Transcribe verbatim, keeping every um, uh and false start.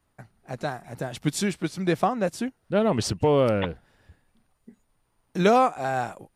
Attends, attends. Je peux-tu, je peux-tu me défendre là-dessus? Non, non, mais c'est pas... Euh... Là, euh,